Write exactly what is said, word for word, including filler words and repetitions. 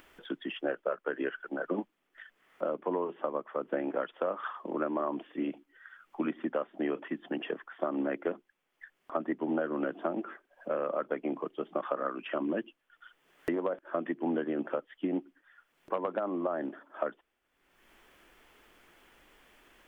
ցուցիչներ տարբեր երկրներում բոլորս հավաքված էինք Արցախ, ուրեմն ամսի հուլիսի տասնյոթից մինչև քսանմեկը հանդիպումներ ունեցանք արտաքին գործոս նախարարության մեջ եւ այդ հանդիպումների ընթացքին բավական լայն հարց